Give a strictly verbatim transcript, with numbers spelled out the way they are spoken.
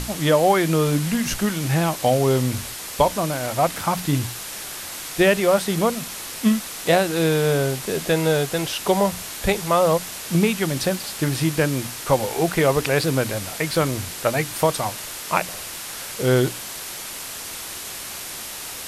Vi er over i noget lys gylden her, og øhm, boblerne er ret kraftige. Det er de også i munden. Mm. Ja, øh, den, øh, den skummer pænt meget op. Medium intens, det vil sige, at den kommer okay op af glasset, men den er ikke sådan, den er ikke for travlt. Nej. Øh,